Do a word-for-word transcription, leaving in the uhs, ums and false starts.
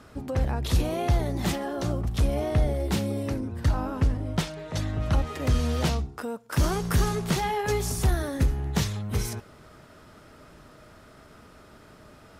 But I can't help getting caught up in your comparison.